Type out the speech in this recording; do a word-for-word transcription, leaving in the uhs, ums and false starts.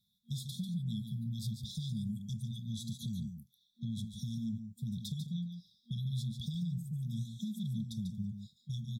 This tabernacle was a pattern of what was to come. It was a pattern for the temple, but it was a pattern for the heavenly temple that would